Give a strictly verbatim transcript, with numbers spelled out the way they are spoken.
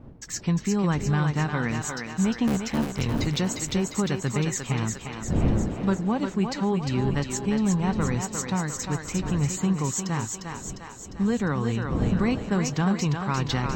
Can feel like Mount Everest, making it tempting to just stay put at the base camp. But what if we told you that scaling Everest starts with taking a single step? Literally, break those daunting projects